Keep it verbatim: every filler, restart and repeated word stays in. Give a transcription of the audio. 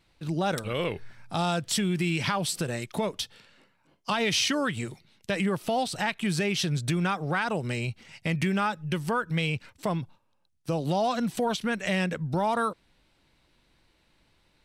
letter oh. uh, to the House today. Quote, I assure you that your false accusations do not rattle me and do not divert me from the law enforcement and broader